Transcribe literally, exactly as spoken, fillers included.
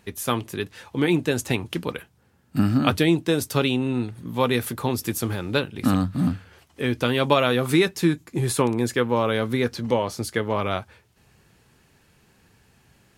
samtidigt. Om jag inte ens tänker på det. Mm-hmm. Att jag inte ens tar in vad det är för konstigt som händer. Liksom. Mm-hmm. Utan jag bara, jag vet hur, hur sången ska vara. Jag vet hur basen ska vara.